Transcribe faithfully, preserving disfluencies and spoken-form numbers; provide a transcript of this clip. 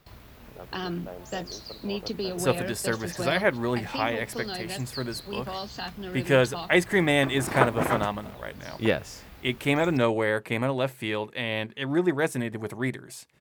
um, that need to be aware. Stuff that disturbed us, because well. I had really I high expectations for this book, because Ice Cream Man is kind of a phenomenon right now. Yes. It came out of nowhere, came out of left field, and it really resonated with readers.